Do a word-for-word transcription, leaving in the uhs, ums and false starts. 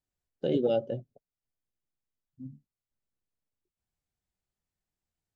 सही बात है।